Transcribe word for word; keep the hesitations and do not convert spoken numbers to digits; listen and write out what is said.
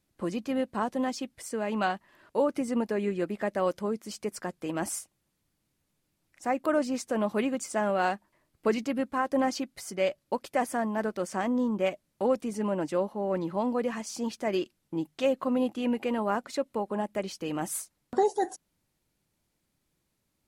ポジティブパートナーシップスは今、オーティズムという呼び方を統一して使っています。サイコロジストの堀口さんは、ポジティブパートナーシップスで沖田さんなどとさんにんでオーティズムの情報を日本語で発信したり、日系コミュニティ向けのワークショップを行ったりしています。私たち